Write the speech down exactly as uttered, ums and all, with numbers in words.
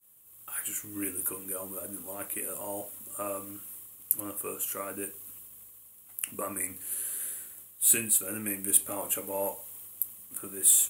I just really couldn't get on with it. I didn't like it at all um, when I first tried it. But I mean, since then, I mean, this pouch I bought for this